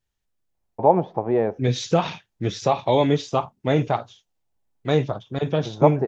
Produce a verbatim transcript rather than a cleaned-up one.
الموضوع مش طبيعي يا اسطى. مش صح، مش صح، هو مش صح، ما ينفعش. ما ينفعش ما ينفعش بالظبط. تكون